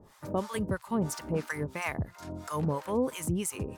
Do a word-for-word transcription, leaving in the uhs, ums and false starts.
Fumbling for coins to pay for your fare. Go mobile is easy.